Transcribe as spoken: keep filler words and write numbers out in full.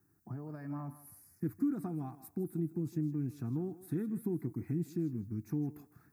おはようございます。福浦さんはスポーツ日本新聞社の西部総局編集部部長と